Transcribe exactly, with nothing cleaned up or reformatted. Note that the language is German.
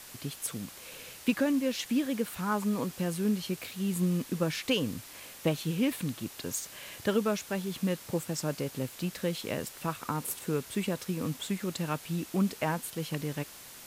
dich zu. Wie können wir schwierige Phasen und persönliche Krisen überstehen? Welche Hilfen gibt es? Darüber spreche ich mit Professor Detlef Dietrich. Er ist Facharzt für Psychiatrie und Psychotherapie und ärztlicher Direkt-